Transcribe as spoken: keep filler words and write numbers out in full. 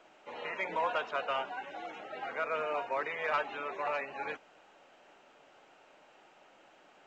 Feeling बहुत अच्छा था। अगर बॉडी में आज थोड़ा इंजरी